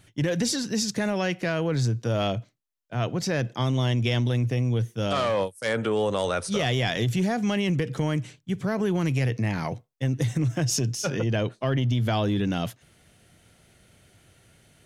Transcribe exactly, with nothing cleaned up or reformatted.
You know, this is this is kind of like uh, what is it? The uh, what's that online gambling thing with uh, oh FanDuel and all that stuff? Yeah, yeah. If you have money in Bitcoin, you probably want to get it now, and, unless it's you know already devalued enough.